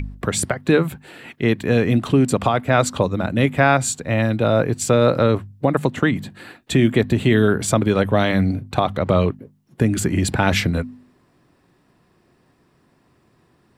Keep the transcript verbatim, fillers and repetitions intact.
perspective. It uh, includes a podcast called The Matinee Cast, and uh, it's a, a wonderful treat to get to hear somebody like Ryan talk about things that he's passionate